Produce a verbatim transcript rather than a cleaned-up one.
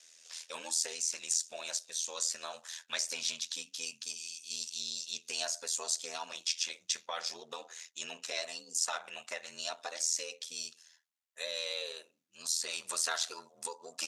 Eu não sei se ele expõe as pessoas, se não, mas tem gente que, que, que e, e, e tem as pessoas que realmente te, tipo, ajudam e não querem, sabe, não querem nem aparecer, que, é, não sei, você acha que, o que